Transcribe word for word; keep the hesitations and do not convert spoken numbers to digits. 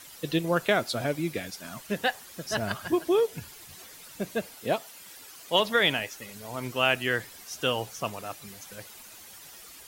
it didn't work out, so I have you guys now. So, whoop, whoop. Yep. Well, it's very nice, Daniel. I'm glad you're still somewhat optimistic.